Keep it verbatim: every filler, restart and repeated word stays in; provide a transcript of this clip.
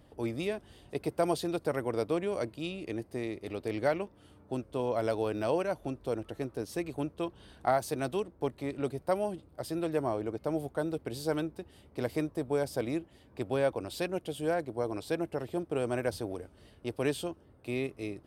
Hoy día es que estamos haciendo este recordatorio aquí en este, el Hotel Galo, junto a la gobernadora, junto a nuestra gente del S E C y junto a Senatur, porque lo que estamos haciendo el llamado y lo que estamos buscando es precisamente que la gente pueda salir, que pueda conocer nuestra ciudad, que pueda conocer nuestra región, pero de manera segura. Y es por eso que eh,